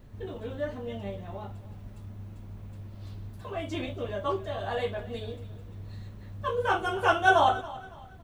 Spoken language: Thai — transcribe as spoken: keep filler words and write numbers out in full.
หนูไม่รู้จะทำยังไงแล้วอะทำไมชีวิตหนูจะต้องเจออะไรแบบนี้ซ้ำๆๆๆตลอด